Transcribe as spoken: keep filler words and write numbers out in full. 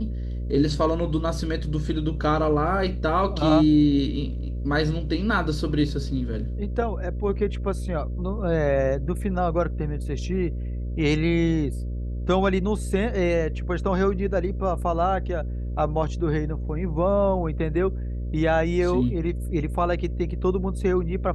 eles falando do nascimento do filho do cara lá e tal, que... Ah. Mas não tem nada sobre isso assim, velho. Então, é porque, tipo assim, ó, no, é, do final agora que termina de assistir, eles estão ali no centro, é, tipo, eles estão reunidos ali pra falar que a, a morte do rei não foi em vão, entendeu? E aí eu, ele, ele fala que tem que todo mundo se reunir pra